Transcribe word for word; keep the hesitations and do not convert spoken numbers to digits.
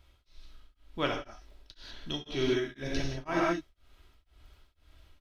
Voilà. Donc euh, la caméra est